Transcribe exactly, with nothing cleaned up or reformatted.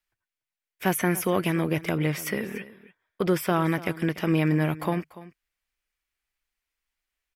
Fast sen såg han nog att jag blev sur. Och då sa han att jag kunde ta med mig några komp.